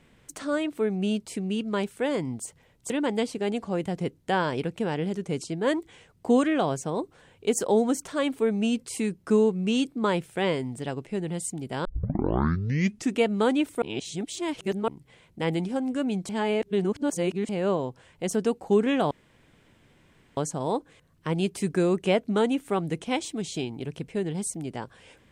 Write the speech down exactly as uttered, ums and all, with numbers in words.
It's time for me to meet my friends. 저를 만날 시간이 거의 다 됐다. 이렇게 말을 해도 되지만 go를 넣어서 It's almost time for me to go meet my friends 라고 표현을 했습니다. I need to get money from 나는 현금 인차에 놓으세요. 에서도 go를 넣어서 I need to go get money from the cash machine 이렇게 표현을 했습니다.